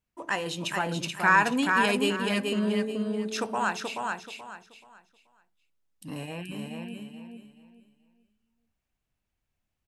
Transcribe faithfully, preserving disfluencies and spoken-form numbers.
Aí a gente vai de carne, carne e aí termina com, com chocolate. chocolate. chocolate. É. é.